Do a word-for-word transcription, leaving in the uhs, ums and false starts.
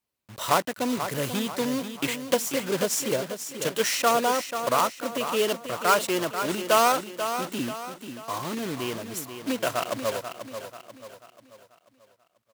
भाटकं ग्रहीतुम् इष्टस्य गृहस्य चतुश्शाला प्राकृतिकेन प्रकाशेन पूरिता इति आनन्देन विस्मितः अभवत्।